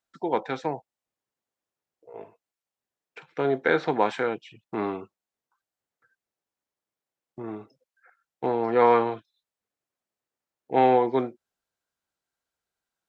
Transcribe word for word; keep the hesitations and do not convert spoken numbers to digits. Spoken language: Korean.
것 같아서 어 적당히 빼서 마셔야지. 음. 음. 어 야 어 이건